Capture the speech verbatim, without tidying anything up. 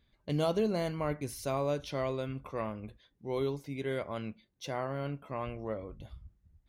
Another landmark is Sala Chalermkrung Royal Theatre on Charoen Krung Road.